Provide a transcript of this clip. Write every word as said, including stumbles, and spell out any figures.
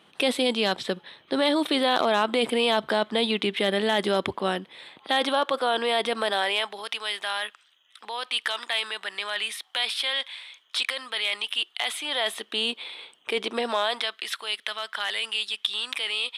कैसे हैं जी आप सब। तो मैं हूँ फ़िज़ा और आप देख रहे हैं आपका अपना यूट्यूब चैनल लाजवाब पकवान। लाजवाब पकवान में आज हम बना रहे हैं बहुत ही मज़ेदार, बहुत ही कम टाइम में बनने वाली स्पेशल चिकन बिरयानी की ऐसी रेसिपी कि जब मेहमान जब इसको एक दफ़ा खा लेंगे, यकीन करें